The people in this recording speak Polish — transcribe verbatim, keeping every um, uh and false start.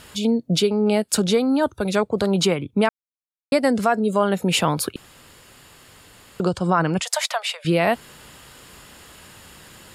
godzin dziennie, codziennie od poniedziałku do niedzieli. Miałam jeden, dwa dni wolne w miesiącu. Przygotowanym, znaczy coś tam się wie,